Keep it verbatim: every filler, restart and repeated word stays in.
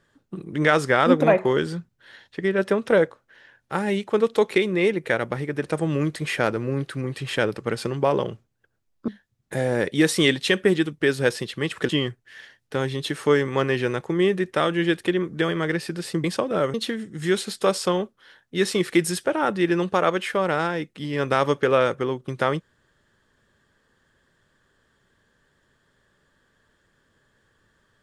Engasgado, Um alguma treco. coisa. Cheguei a ter um treco. Aí, quando eu toquei nele, cara, a barriga dele tava muito inchada, muito, muito inchada, tá parecendo um balão. É, e assim, ele tinha perdido peso recentemente, porque ele tinha. Então a gente foi manejando a comida e tal, de um jeito que ele deu uma emagrecida assim, bem saudável. A gente viu essa situação e assim, fiquei desesperado. E ele não parava de chorar e, e andava pela, pelo quintal